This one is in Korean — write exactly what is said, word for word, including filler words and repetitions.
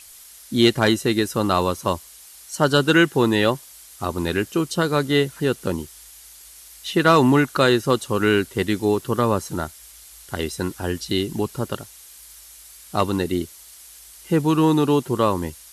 이에 다윗에게서 나와서 사자들을 보내어 아브넬을 쫓아가게 하였더니 시라 우물가에서 저를 데리고 돌아왔으나 다윗은 알지 못하더라. 아브넬이 헤브론으로 돌아오매